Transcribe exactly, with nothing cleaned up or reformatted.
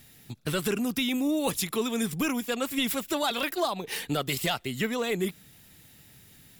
Зазирнути їм у очі, коли вони зберуться на свій фестиваль реклами на десятий ювілейний